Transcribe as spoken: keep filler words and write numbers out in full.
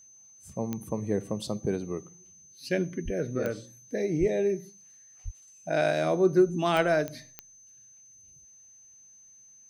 From from here, from Saint Petersburg. Saint Petersburg. Yes. The, here is uh, Avadhut Maharaj.